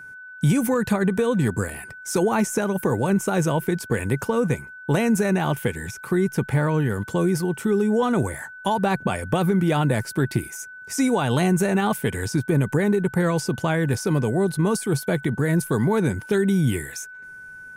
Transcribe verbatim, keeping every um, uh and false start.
You've worked hard to build your brand, so why settle for one-size-all-fits branded clothing? Lands' End Outfitters creates apparel your employees will truly want to wear, all backed by above-and-beyond expertise. See why Lands' End Outfitters has been a branded apparel supplier to some of the world's most respected brands for more than thirty years.